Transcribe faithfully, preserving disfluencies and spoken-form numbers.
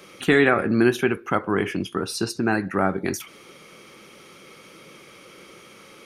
carried out administrative preparations for a systematic drive against